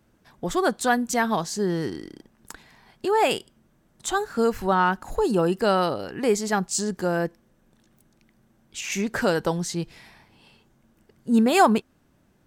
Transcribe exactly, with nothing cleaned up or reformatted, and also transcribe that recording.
我说的专家齁，是因为穿和服啊，会有一个类似像资格许可的东西，你没有